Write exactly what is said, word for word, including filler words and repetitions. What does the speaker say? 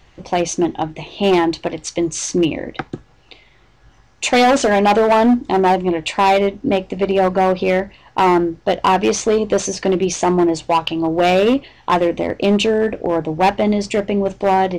placement of the hand, but it's been smeared. Trails are another one. I'm not going to try to make the video go here, um, but obviously this is going to be someone is walking away, either they're injured or the weapon is dripping with blood.